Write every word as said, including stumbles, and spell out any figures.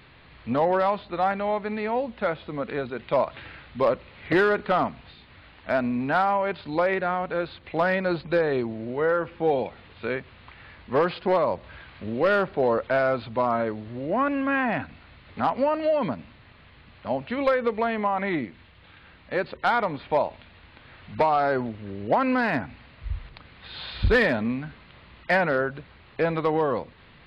Nowhere else that I know of in the Old Testament is it taught. But here it comes. And now it's laid out as plain as day. Wherefore, see? Verse twelve. Wherefore, as by one man, not one woman. Don't you lay the blame on Eve. It's Adam's fault. By one man, sin entered into the world.